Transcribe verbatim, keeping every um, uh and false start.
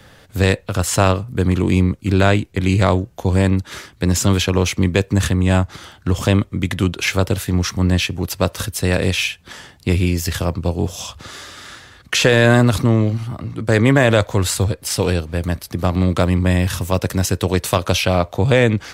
ורס"ר במילואים אילי אליהו כהן, בן עשרים ושלוש מבית נחמיה, לוחם בגדוד שבעת אלפים ושמונה שבעוצבת חצי האש, יהי זכרם ברוך. כשאנחנו, בימים האלה הכל סוער באמת, דיברנו גם עם חברת הכנסת אורית פרקש הכהן,